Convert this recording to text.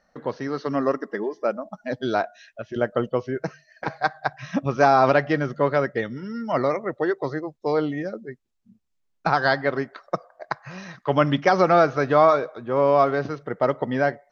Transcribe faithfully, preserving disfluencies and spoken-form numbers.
cocido es un olor que te gusta, ¿no? La- así la col cocida. O sea, habrá quien escoja de que, mmm, olor a repollo cocido todo el día. De, ajá, qué rico. Como en mi caso, ¿no? O sea, yo, yo a veces preparo comida